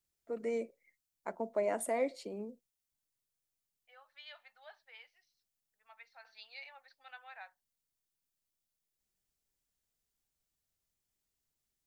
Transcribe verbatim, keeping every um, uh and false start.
poder acompanhar certinho. Eu vi, eu vi duas vezes. Vi uma vez sozinha e uma vez com meu namorado.